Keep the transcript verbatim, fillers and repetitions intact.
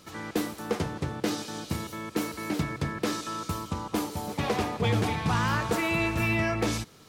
We'll be fighting in